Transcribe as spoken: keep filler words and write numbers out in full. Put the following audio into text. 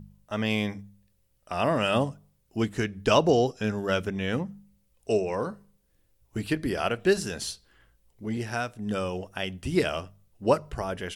I mean, I don't know. We could double in revenue, or we could be out of business. We have no idea what projects